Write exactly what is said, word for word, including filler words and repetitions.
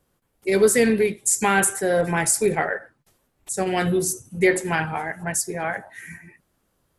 It was in response to my sweetheart, someone who's dear to my heart, my sweetheart.